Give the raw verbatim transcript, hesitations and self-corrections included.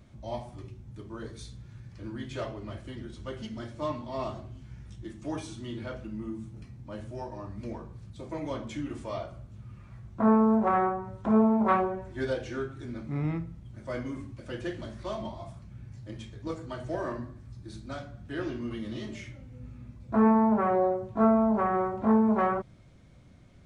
off the, the brace and reach out with my fingers. If I keep my thumb on, it forces me to have to move my forearm more. So if I'm going two to five, hear that jerk in the, mm-hmm. if I move, if I take my thumb off, and look, my forearm is not barely moving an inch.